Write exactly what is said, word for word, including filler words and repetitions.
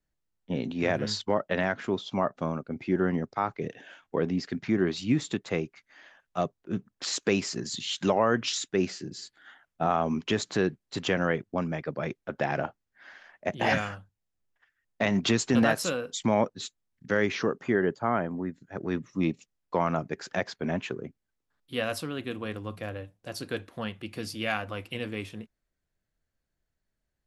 and you had a Mm-hmm. smart, an actual smartphone, a computer in your pocket, where these computers used to take up spaces, large spaces, um, just to to generate one megabyte of data. Yeah. And just in No, that that's s- a small, s- very short period of time, we've we've we've gone up ex exponentially. yeah, that's a really good way to look at it. That's a good point because yeah, like innovation